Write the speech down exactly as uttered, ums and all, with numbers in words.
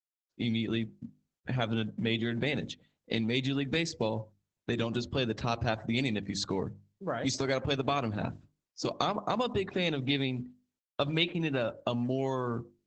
immediately have a major advantage. In Major League Baseball, they don't just play the top half of the inning if you score. Right. You still got to play the bottom half. So I'm I'm a big fan of giving, of making it a, a more